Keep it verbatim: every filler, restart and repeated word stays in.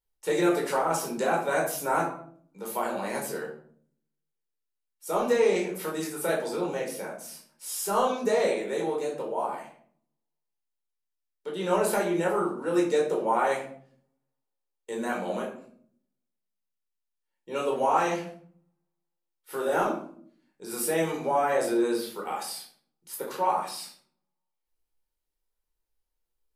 Taking up the cross and death, that's not the final answer. Someday, for these disciples, it'll make sense. Someday, they will get the why. But you notice how you never really get the why in that moment? You know, the why for them is the same why as it is for us. It's the cross.